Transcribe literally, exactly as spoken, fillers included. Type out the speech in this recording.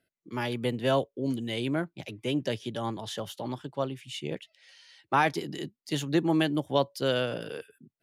maar je bent wel ondernemer. Ja, ik denk dat je dan als zelfstandige kwalificeert. Maar het, het is op dit moment nog wat uh,